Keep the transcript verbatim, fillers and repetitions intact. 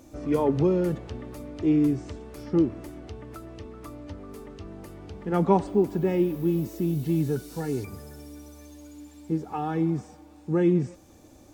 Your word is truth. In our gospel today, we see Jesus praying. His eyes raised